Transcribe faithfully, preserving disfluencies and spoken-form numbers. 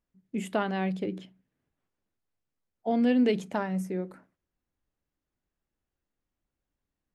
Üç tane erkek. Onların da iki tanesi yok.